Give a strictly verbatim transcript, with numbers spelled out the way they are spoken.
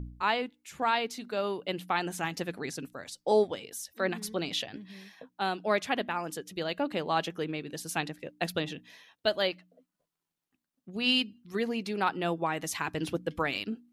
I try to go and find the scientific reason first, always, for an mm-hmm. explanation. Mm-hmm. Um, or I try to balance it to be like, okay, logically, maybe this is a scientific explanation. But like, we really do not know why this happens with the brain.